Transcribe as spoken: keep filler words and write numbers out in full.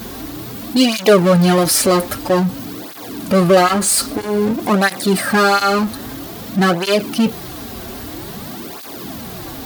Již dovonělo sladko, do vlásků ona tichá na věky